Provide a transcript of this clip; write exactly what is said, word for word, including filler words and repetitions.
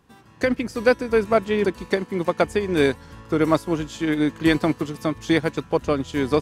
Kemping Sudety to jest bardziej taki kemping wakacyjny, który ma służyć klientom, którzy chcą przyjechać, odpocząć,